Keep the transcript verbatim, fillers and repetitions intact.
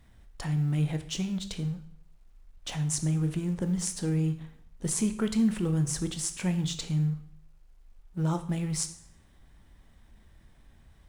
Time may have changed him. Chance may reveal the mystery, the secret influence which estranged him. Love may rest.